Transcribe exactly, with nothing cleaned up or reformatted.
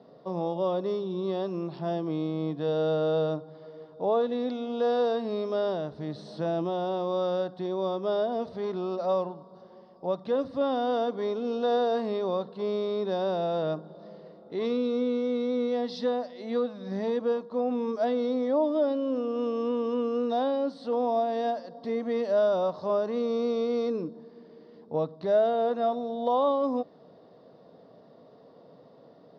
غنيا حميدا ولله ما في السماوات وما في الأرض وكفى بالله وكيلا إن يشأ يذهبكم أيها الناس ويأت بآخرين وكان الله